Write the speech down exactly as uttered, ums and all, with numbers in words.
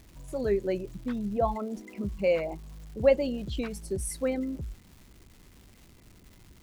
absolutely beyond compare. Whether you choose to swim,